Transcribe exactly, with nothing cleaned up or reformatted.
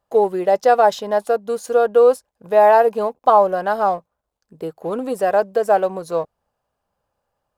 कोव्हिडाच्या वाशिनाचो दुसरो डोस वेळार घेवंक पावलों ना हांव, देखून व्हिजा रद्द जालो म्हजो.